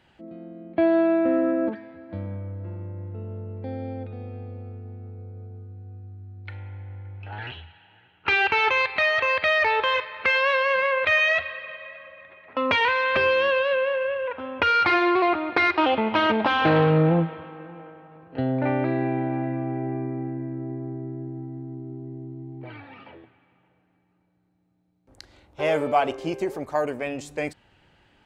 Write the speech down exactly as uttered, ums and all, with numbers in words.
Hey everybody, Keith here from Carter Vintage. Thanks.